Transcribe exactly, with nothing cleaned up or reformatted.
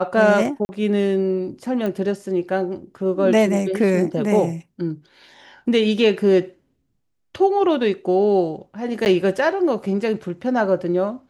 아까 예. 거기는 설명드렸으니까 그걸 네네, 준비해 주시면 그, 되고, 네. 음. 근데 이게 그 통으로도 있고 하니까 이거 자른 거 굉장히 불편하거든요.